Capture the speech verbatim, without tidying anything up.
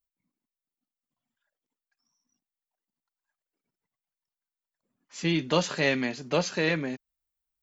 Sí, dos G Ms, dos G Ms.